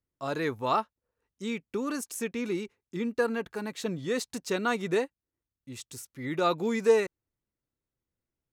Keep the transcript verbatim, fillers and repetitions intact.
ಅರೇ ವಾಹ್! ಈ ಟೂರಿಸ್ಟ್ ಸಿಟಿಲಿ ಇಂಟರ್ನೆಟ್ ಕನೆಕ್ಷನ್ ಎಷ್ಟ್ ಚೆನ್ನಾಗಿದೆ! ಇಷ್ಟ್ ಸ್ಪೀಡಾಗೂ ಇದೆ!